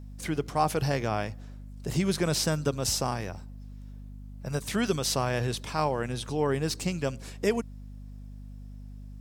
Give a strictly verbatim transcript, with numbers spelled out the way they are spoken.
through the prophet Haggai that he was going to send the Messiah, and that through the Messiah, his power and his glory and his kingdom, it would